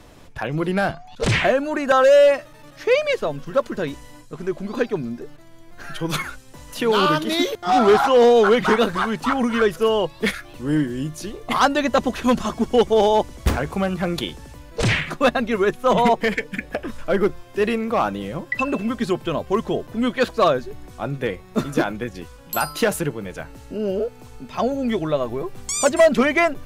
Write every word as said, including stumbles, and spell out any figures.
달무리나. 달무리달의 쉐이미의 싸움 둘 다 풀타기. 야, 근데 공격할 게 없는데? 저도 튀어오르기? 그걸 왜 써? 왜 걔가 그걸 튀어오르기가 있어? 왜, 왜 있지? 안 되겠다, 포켓몬 바꿔. 달콤한 향기. 달콤한 향기를 왜 써? 아, 이거 때리는 거 아니에요? 상대 공격 기술 없잖아. 벌코 공격 계속 쌓아야지. 안 돼. 이제 안 되지. 라티아스를 보내자. 어? 방어 공격 올라가고요? 하지만 저에겐